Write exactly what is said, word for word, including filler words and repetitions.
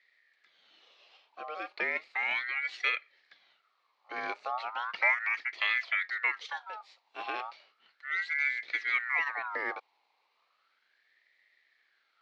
I believe therefore I say, we have such a big time as it is for the instruments. Uh-huh. Reason is because we are more than